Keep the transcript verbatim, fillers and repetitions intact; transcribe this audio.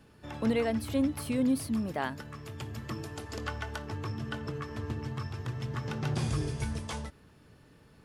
오늘의 간추린 주요 뉴스입니다.